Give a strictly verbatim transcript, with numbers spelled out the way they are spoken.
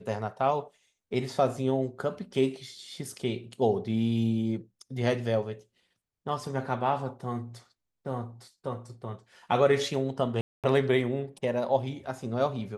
Natal, eles faziam cupcakes de cheesecake, ou de, de Red Velvet. Nossa, eu me acabava tanto, tanto, tanto, tanto. Agora eles tinham um também, eu lembrei um que era horrível, assim, não é horrível.